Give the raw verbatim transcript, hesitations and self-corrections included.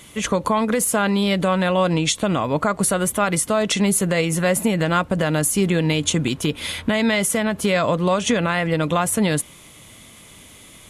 kongresa nije donelo ništa novo. Kako sada stvari stoje, čini se da je izvesnije da napada na Siriju neće biti. Naime, Senat je odložio najavljeno glasanje o